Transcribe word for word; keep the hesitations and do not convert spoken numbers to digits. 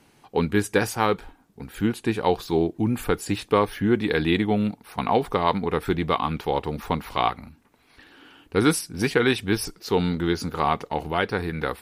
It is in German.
und bist deshalb und fühlst dich auch so unverzichtbar für die Erledigung von Aufgaben oder für die Beantwortung von Fragen. Das ist sicherlich bis zum gewissen Grad auch weiterhin der